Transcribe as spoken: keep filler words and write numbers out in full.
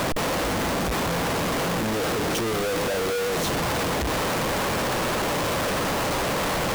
Не хочу это делать.